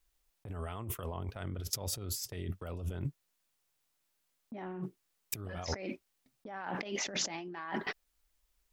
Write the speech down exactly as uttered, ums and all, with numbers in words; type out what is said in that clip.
been around for a long time, but it's also stayed relevant. Yeah. Throughout. That's great. Yeah. Thanks for saying that.